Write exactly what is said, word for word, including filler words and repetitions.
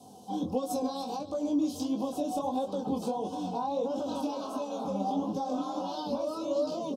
Você não é rapper nem M C, você é só um rapper cuzão. Aí, segue, segue, entende no caminho, mas sem ninguém.